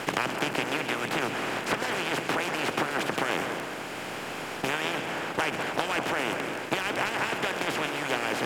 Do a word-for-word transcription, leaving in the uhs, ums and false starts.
I'm thinking you do it too. Sometimes we just pray these prayers to pray. You know what I mean? Like, oh, I pray. Yeah, I've, I've done this with you guys.